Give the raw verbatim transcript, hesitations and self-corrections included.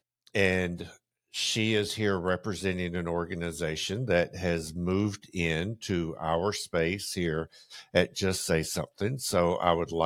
and she is here representing an organization that has moved into our space here at Just Say Something. So I would like